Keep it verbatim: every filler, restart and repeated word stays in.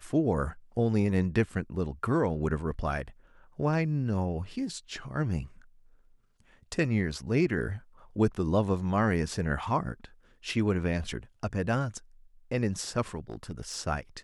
For only an indifferent little girl would have replied, "Why, no, he is charming." Ten years later, with the love of Marius in her heart, she would have answered, "A pedant, and insufferable to the sight."